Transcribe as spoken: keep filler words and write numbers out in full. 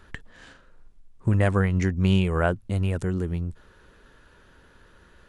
who never injured me or any other living